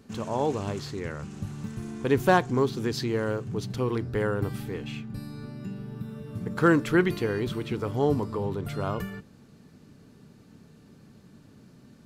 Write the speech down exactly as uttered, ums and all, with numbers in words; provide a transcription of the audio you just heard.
to all the High Sierra, but in fact most of the Sierra was totally barren of fish. The current tributaries, which are the home of golden trout,